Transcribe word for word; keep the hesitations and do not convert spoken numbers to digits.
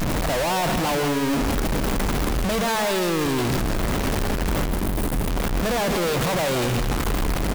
แต่ว่าเราไม่ได้ไม่ได้เอาตัวเองเข้าไป